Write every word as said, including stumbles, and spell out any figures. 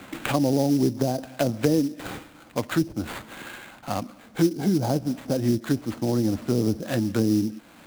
come along with that event of Christmas. Um, who, who hasn't sat here Christmas morning in a service and been